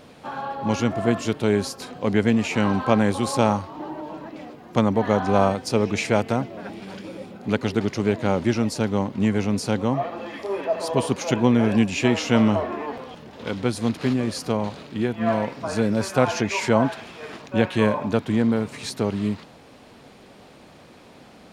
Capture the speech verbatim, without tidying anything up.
Możemy powiedzieć, że to jest objawienie się Pana Jezusa, Pana Boga dla całego świata, dla każdego człowieka wierzącego, niewierzącego. W sposób szczególny w dniu dzisiejszym bez wątpienia jest to jedno z najstarszych świąt, jakie datujemy w historii